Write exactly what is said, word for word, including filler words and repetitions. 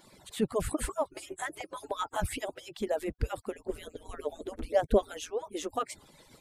ce coffre-fort. Mais un des membres a affirmé qu'il avait peur que le gouvernement le rende obligatoire un jour. Et je crois que